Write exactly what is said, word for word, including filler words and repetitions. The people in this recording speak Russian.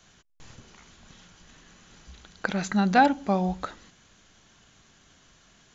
краснодар паок